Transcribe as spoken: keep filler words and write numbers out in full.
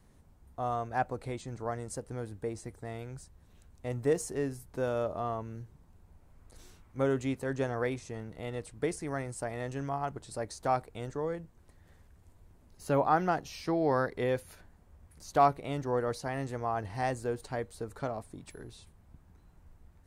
um, applications running, set the most basic things. And this is the um, Moto G third generation, and it's basically running CyanogenMod, which is like stock Android. So I'm not sure if stock Android or CyanogenMod has those types of cutoff features.